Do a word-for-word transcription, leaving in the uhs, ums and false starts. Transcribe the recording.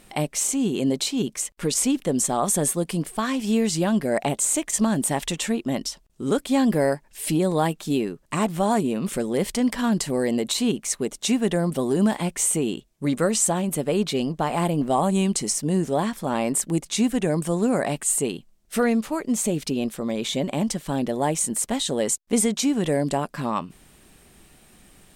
X C in the cheeks perceived themselves as looking five years younger at six months after treatment. Look younger, feel like you. Add volume for lift and contour in the cheeks with Juvederm Voluma X C. Reverse signs of aging by adding volume to smooth laugh lines with Juvederm Volure X C. For important safety information and to find a licensed specialist, visit Juvederm dot com.